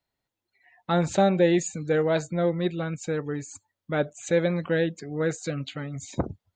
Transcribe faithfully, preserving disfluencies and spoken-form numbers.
On Sundays there was no Midland service, but seven Great Western trains.